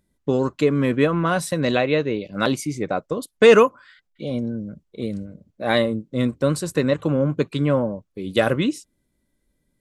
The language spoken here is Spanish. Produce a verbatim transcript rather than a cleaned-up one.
porque me veo más en el área de análisis de datos, pero en, en, ah, en- entonces tener como un pequeño eh, Jarvis